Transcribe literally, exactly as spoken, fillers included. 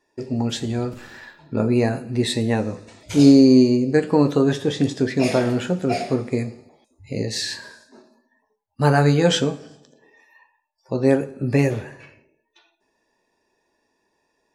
como el Señor lo había diseñado. Y ver cómo todo esto es instrucción para nosotros, porque es maravilloso poder ver